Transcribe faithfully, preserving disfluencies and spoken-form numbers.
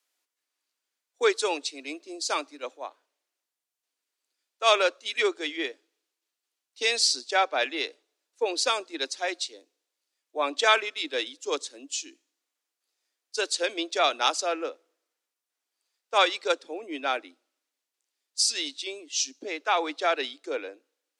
会众请聆听上帝的话。到了第六个月，天使加百列奉上帝的差遣，往加利利的一座城去，这城名叫拿撒勒，到一个童女那里，是已经许配大卫家的一个人，